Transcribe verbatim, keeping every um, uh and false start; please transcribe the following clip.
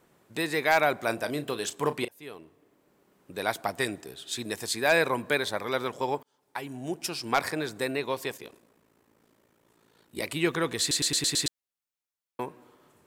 de llegar al planteamiento de expropiación de las patentes, sin necesidad de romper esas reglas del juego, hay muchos márgenes de negociación. Y aquí yo creo que sí, sí, sí, sí, sí.